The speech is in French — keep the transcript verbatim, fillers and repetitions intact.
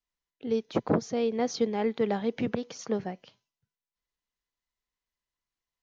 Les du Conseil national de la République slovaque.